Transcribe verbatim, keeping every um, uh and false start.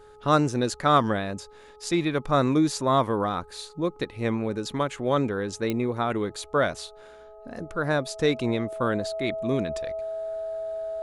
Hans and his comrades, seated upon loose lava rocks, looked at him with as much wonder as they knew how to express, and perhaps taking him for an escaped lunatic.